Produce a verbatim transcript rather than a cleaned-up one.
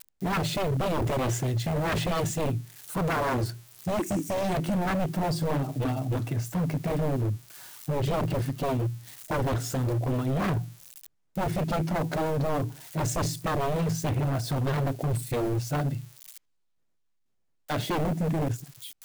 Eu achei bem interessante, eu achei assim, fabuloso. E, e, e aquilo lá me trouxe uma, uma, uma questão que teve um, um dia que eu fiquei conversando com o Ian, eu fiquei trocando essa experiência relacionada com o filme, sabe? Achei muito interessante.